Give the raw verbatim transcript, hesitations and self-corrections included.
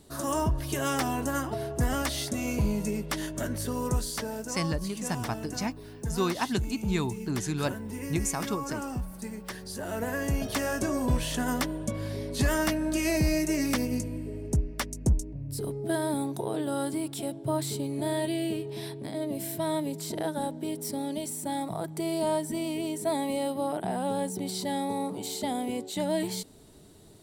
Xen lẫn những dằn vặt tự trách, rồi áp lực ít nhiều từ dư luận, những xáo trộn xảy.